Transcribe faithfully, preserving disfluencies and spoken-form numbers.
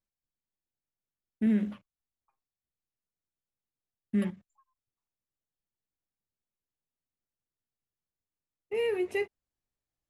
うん、うん。えー、めっちゃ